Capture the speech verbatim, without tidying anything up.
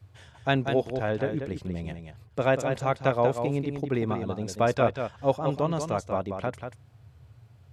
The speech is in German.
Ein Bruchteil der üblichen Menge. Bereits am Tag darauf gingen die Probleme allerdings weiter. Auch am Donnerstag war die Plattform